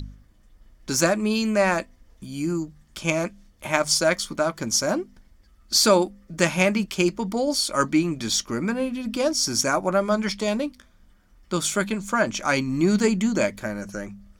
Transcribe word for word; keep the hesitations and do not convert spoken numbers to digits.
Does that mean that you can't have sex without consent? So the handicapables are being discriminated against? Is that what I'm understanding? Those frickin' French. I knew they do that kind of thing.